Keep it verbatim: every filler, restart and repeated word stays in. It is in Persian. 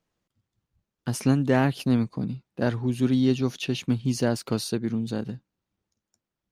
اصلا درک نمیکنی، در حضور یه جفت چشم هیز از کاسه بیرون زده